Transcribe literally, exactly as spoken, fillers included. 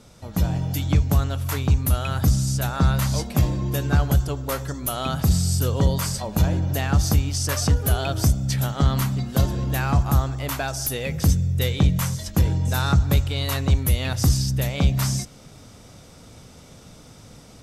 Alright, do you want a free massage? Okay. Then I went to work her muscles. Alright. Now she says she loves Tom. She loves me. Now I'm in about six dates. dates. Not making any mistakes.